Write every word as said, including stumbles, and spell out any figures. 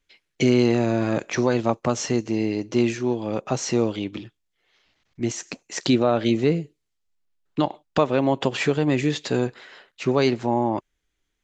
Et euh, tu vois, il va passer des, des jours euh, assez horribles. Mais ce, ce qui va arriver, non, pas vraiment torturé, mais juste, euh, tu vois, ils vont